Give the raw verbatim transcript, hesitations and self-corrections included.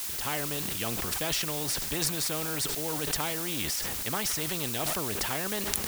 Retirement, young professionals, business owners, or retirees. Am I saving enough for retirement?